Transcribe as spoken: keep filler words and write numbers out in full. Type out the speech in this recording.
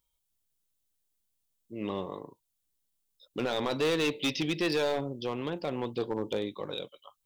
না, মানে আমাদের এই পৃথিবীতে যা জন্মায় তার মধ্যে কোনোটাই করা যাবে না।